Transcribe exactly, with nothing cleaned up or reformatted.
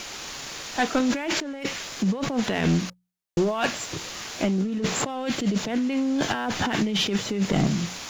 I congratulate both of them on awards, and we look forward to deepening our partnerships with them.